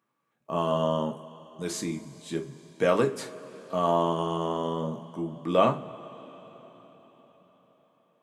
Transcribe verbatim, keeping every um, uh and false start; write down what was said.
Um, let's see, Jabelit, uh, Gubla,